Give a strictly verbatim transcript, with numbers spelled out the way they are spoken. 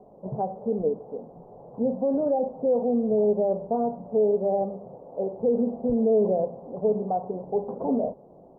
ընթացքիլեջը եւ բոլոր այդ ցեղումները, բացերը, թերությունները, որի մասին խոսում է